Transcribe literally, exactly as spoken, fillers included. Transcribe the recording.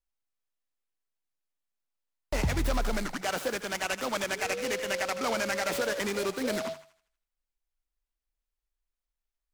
Every time I come in, I gotta set it, then I gotta go, and then I gotta get it, then I gotta blow, and then I gotta shut it, any little thing in the